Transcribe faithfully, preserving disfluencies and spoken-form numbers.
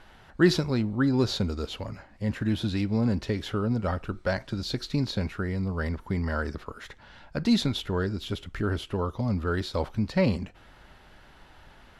Recently re-listened to this one. Introduces Evelyn and takes her and the Doctor back to the sixteenth century in the reign of Queen Mary the First. A decent story that's just a pure historical and very self-contained.